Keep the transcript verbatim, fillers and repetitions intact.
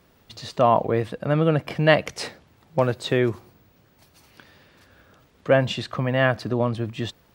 to start with, and then we're going to connect one or two branches coming out to the ones we've just